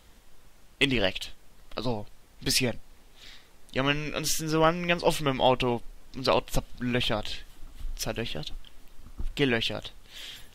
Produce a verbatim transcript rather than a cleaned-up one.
Indirekt. Also, ein bisschen. Die haben uns so ganz offen mit dem Auto, unser Auto zerlöchert. Zerlöchert? Gelöchert.